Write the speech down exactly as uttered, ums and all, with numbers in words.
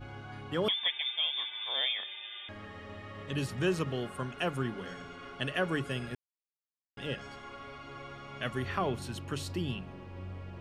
The only it is visible from everywhere, and everything is it. Every house is pristine.